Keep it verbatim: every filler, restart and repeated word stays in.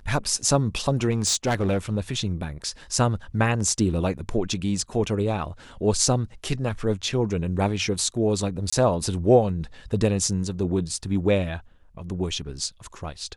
Perhaps some plundering straggler from the fishing banks, some man-stealer like the Portuguese Corte Real, or some kidnapper of children and ravisher of squaws like themselves had warned the denizens of the woods to beware of the worshippers of Christ.